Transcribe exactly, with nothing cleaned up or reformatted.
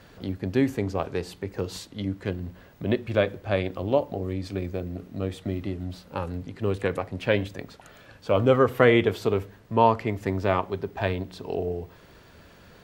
You can do things like this because you can manipulate the paint a lot more easily than most mediums, and you can always go back and change things. So I'm never afraid of sort of marking things out with the paint or